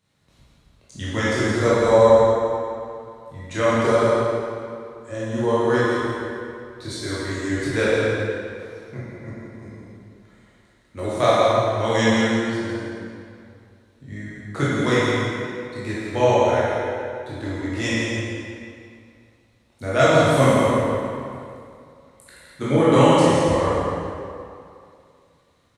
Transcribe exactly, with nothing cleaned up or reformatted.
You went to the club bar, you jumped up, and you are grateful to still be here today. No foul, no injuries. You couldn't wait to get the ball back to do it again. Now that was the fun part. The more daunting part